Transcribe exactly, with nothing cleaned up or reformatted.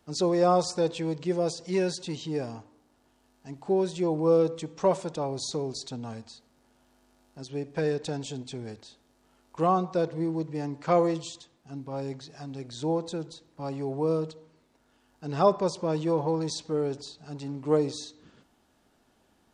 And so we ask that you would give us ears to hear and cause your word to profit our souls tonight as we pay attention to it. Grant that we would be encouraged and by and exhorted by your word, and help us by your Holy Spirit and in grace